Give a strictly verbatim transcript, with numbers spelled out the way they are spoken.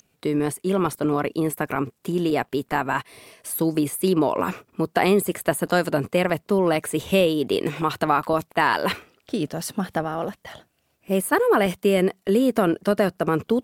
liittyy myös Ilmastonuori Instagram-tiliä pitävä Suvi Simola. Mutta ensiksi tässä toivotan tervetulleeksi Heidin. Mahtavaa, kun oot täällä. Kiitos, mahtavaa olla täällä. Hei, Sanomalehtien liiton toteuttaman